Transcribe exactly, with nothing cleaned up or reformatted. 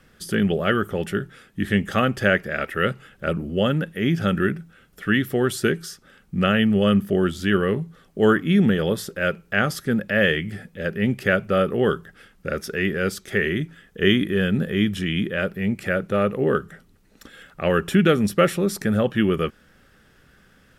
Sustainable Agriculture, you can contact A T R A at one eight hundred three four six nine one four zero or email us at askanag at N C A T dot org. That's A S K A N A G at N C A T dot org. Our two dozen specialists can help you with a